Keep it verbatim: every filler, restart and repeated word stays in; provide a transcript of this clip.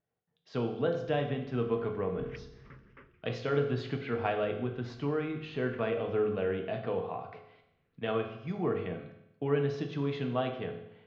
So let's dive into the book of Romans. I started the scripture highlight with a story shared by Elder Larry Echo Hawk. Now, if you were him, or in a situation like him,